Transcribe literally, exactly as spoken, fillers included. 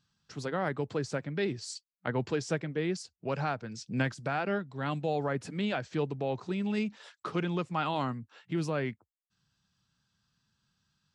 was like, all right, go play second base. I go play second base. What happens? Next batter, ground ball right to me. I field the ball cleanly. Couldn't lift my arm. He was like,